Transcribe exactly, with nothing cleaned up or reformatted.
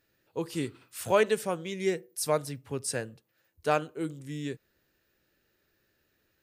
Okay, Freunde, Familie zwanzig Prozent. Dann irgendwie